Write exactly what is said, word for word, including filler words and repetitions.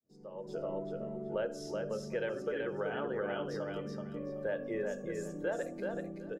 Nostalgia. Let's let's let's get everybody to rally around something that is aesthetic.